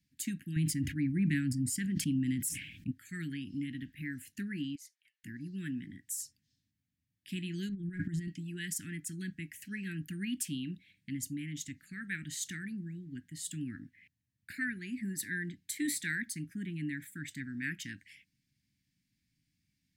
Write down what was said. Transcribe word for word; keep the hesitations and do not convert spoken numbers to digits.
two points and three rebounds in seventeen minutes, and Carly netted a pair of threes in thirty-one minutes. Katie Lou will represent the U S on its Olympic three on three team and has managed to carve out a starting role with the Storm. Carly, who's earned two starts, including in their first ever matchup,